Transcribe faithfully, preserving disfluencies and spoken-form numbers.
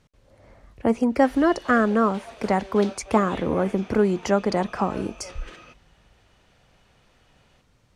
Roedd hi'n gyfnod anodd gyda'r gwynt garw oedd yn brwydro gyda'r coed.